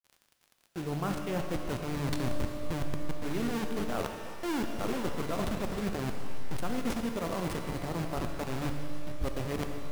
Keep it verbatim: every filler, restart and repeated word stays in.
lo más que afecta también a nosotros. Viendo los soldados, ¿saben? Los soldados se sacrifican, saben que ese trabajo se prepararon para, para proteger